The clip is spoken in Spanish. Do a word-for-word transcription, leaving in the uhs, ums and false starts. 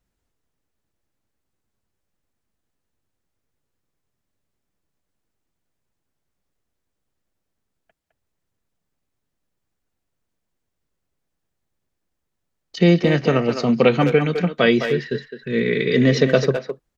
Sí, tienes toda la razón. Por ejemplo, en otros países, este, en ese caso,